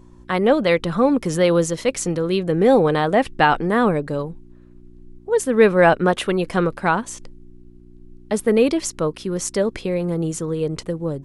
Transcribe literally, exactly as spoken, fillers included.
I know they're to home 'cause they was a-fixin' to leave the mill when I left 'bout an hour ago. Was the river up much when you come across?" As the native spoke, he was still peering uneasily into the woods.